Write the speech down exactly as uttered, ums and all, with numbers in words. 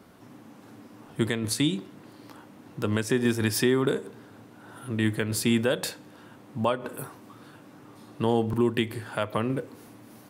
You can see the message is received, and you can see that, but no blue tick happened.